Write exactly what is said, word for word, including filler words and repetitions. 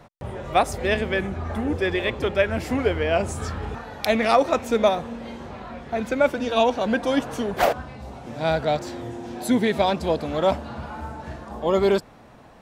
Was wäre, wenn du der Direktor deiner Schule wärst? Ein Raucherzimmer. Ein Zimmer für die Raucher mit Durchzug. Ah Gott, zu viel Verantwortung, oder? Oder würdest